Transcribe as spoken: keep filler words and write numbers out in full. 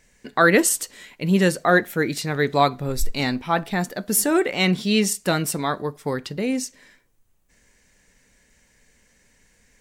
an artist, and he does art for each and every blog post and podcast episode, and he's done some artwork for today's